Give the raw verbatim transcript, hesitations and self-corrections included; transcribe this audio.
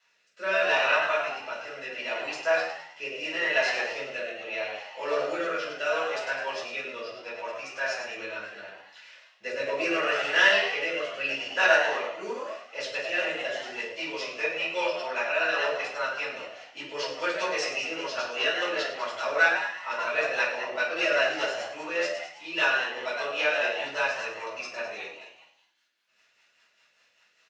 La gran participación de piragüistas que tienen en la selección territorial o los buenos resultados que están consiguiendo sus deportistas a nivel nacional. Desde el gobierno regional queremos felicitar a todo el club, especialmente a sus directivos y técnicos por la gran labor que están haciendo y por supuesto que seguiremos apoyándoles como hasta ahora a través de la convocatoria de ayudas a clubes y la convocatoria de ayudas a deportistas de élite.